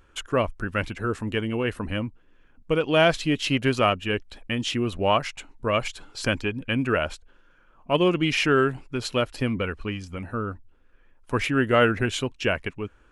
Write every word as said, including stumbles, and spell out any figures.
Scruff prevented her from getting away from him, but at last he achieved his object, and she was washed, brushed, scented, and dressed, although to be sure this left him better pleased than her, for she regarded her silk jacket with